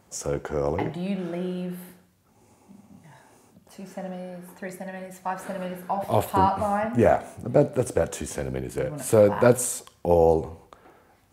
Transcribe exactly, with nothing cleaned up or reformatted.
So curly. Do you leave two centimetres, three centimetres, five centimetres off, off the part the, line? Yeah, about, that's about two centimetres there. So that's all